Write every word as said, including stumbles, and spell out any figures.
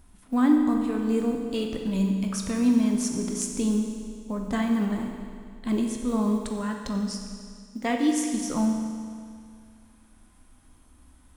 One of your little ape men experiments with steam or dynamite and is blown to atoms. That is his own.